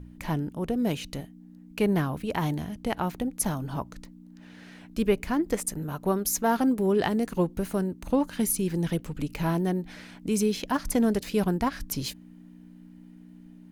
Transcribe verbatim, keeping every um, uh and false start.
kann oder möchte, genau wie einer, der auf dem Zaun hockt. Die bekanntesten Mugwumps waren wohl eine Gruppe von progressiven Republikanern, die sich achtzehnhundertvierundachtzig